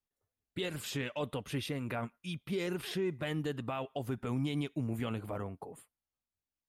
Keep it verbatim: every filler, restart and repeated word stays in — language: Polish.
"Pierwszy o to przysięgam i pierwszy będę dbał o wypełnienie umówionych warunków."